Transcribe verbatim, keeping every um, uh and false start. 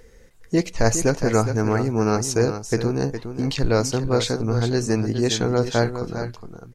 یک تحصیلات راهنمایی مناسب بدون اینکه لازم باشد محل زندگیشان را ترک کنند.